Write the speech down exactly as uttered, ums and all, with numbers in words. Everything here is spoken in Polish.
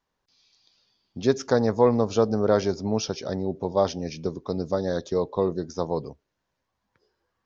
Dziecka nie wolno w żadnym razie zmuszać ani upoważniać do wykonywania jakiegokolwiek zawodu